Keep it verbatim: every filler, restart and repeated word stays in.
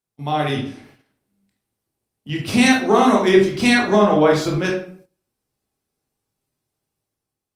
mighty. You can't run, if you can't run away, submit